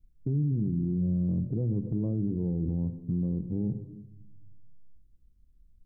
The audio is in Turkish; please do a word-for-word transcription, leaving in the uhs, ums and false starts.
Hmm, ya biraz hatırlar gibi oldum aslında bu.